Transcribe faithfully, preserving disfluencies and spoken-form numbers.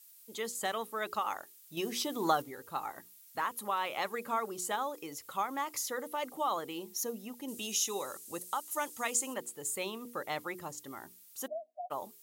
Just settle for a car. You should love your car. That's why every car we sell is CarMax certified quality, so you can be sure with upfront pricing that's the same for every customer. So don't settle.